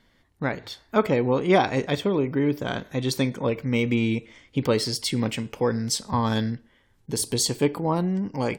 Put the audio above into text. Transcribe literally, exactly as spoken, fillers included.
Right. Okay. Well, yeah, I, I totally agree with that. I just think like maybe he places too much importance on the specific one. Like